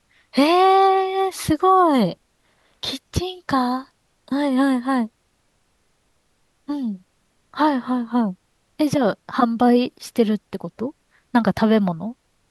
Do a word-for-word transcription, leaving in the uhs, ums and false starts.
へえ、すごい。キッチンカー。はいはいはい。うん。はいはいはい。え、じゃあ、販売してるってこと？なんか食べ物？